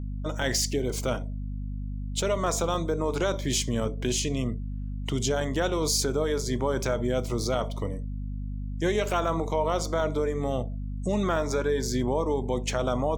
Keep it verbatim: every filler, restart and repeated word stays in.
عکس گرفتن. چرا مثلا به ندرت پیش میاد بشینیم تو جنگل و صدای زیبای طبیعت رو ضبط کنیم، یا یه قلم و کاغذ برداریم و اون منظره زیبا رو با کلمات